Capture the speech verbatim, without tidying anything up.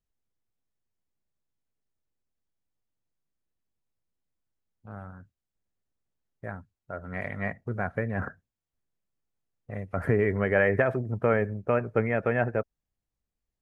À, thế à? Ờ, nghe nghe phức tạp phết nhỉ. Nghe, có gì mấy cái đấy chắc tôi tôi tôi nghĩ là tôi nhá.